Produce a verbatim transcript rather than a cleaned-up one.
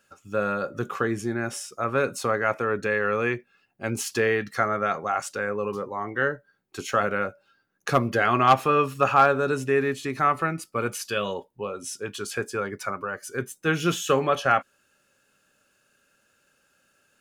the the craziness of it. So I got there a day early and stayed kind of that last day a little bit longer to try to come down off of the high that is the A D H D conference. But it still was, it just hits you like a ton of bricks. It's there's just so much happening.